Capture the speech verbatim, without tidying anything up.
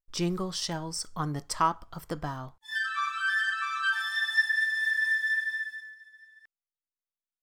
Jingle shells on the top of the bough.